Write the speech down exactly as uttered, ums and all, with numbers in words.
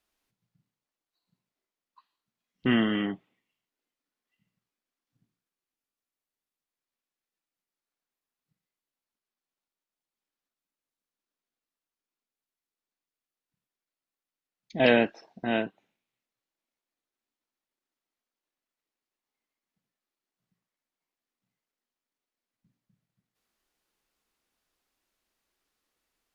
Hmm. Evet, evet.